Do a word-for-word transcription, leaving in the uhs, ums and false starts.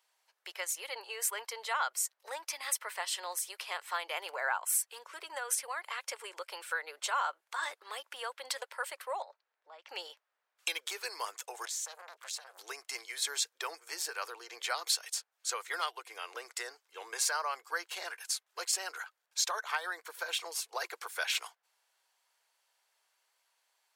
Because you didn't use LinkedIn Jobs. LinkedIn has professionals you can't find anywhere else, including those who aren't actively looking for a new job, but might be open to the perfect role, like me. In a given month, over seventy percent of LinkedIn users don't visit other leading job sites. So if you're not looking on LinkedIn, you'll miss out on great candidates, like Sandra. Start hiring professionals like a professional.